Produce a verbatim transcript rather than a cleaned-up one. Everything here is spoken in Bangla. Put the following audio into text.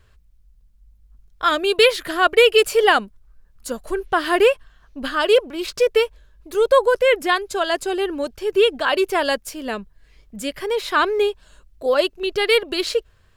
আমি বেশ ঘাবড়ে গেছিলাম যখন পাহাড়ে ভারী বৃষ্টিতে দ্রুতগতির যান চলাচলের মধ্যে দিয়ে গাড়ি চালাচ্ছিলাম, যেখানে সামনে কয়েক মিটারের বেশি